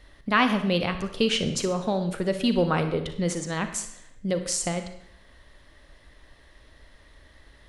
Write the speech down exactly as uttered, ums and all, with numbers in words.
"And I have made application to a home for the feeble-minded, Missus Max," Noakes said.